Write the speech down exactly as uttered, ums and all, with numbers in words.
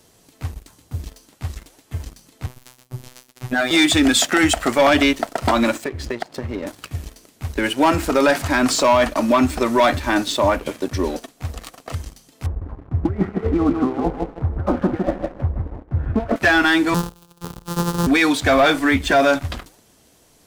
Now, using the screws provided, I'm going to fix this to here. There is one for the left hand side and one for the right hand side of the drawer. Refit your drawer. Down angle. Wheels go over each other.